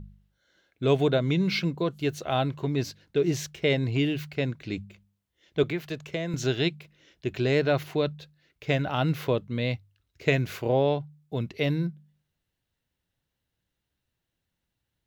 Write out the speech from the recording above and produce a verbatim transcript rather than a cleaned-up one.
Lo, wo der Menschengott jetzt ankommen ist, da ist kein Hilf, kein Klick. Da gibt es kein Zurück, de Kleider fort, kein Antwort mehr, kein Froh und En.